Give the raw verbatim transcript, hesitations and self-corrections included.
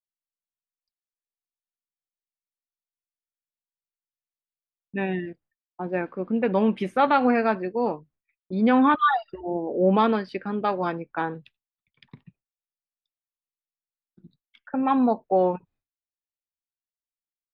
네, 맞아요. 그, 근데 너무 비싸다고 해가지고, 인형 하나에 뭐 오만 원씩 한다고 하니까, 큰맘 먹고,